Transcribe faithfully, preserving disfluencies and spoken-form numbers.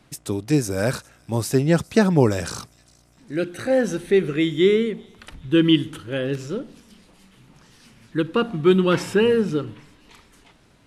Au désert, Monseigneur Pierre Moller. Le treize février deux mille treize, le pape Benoît seize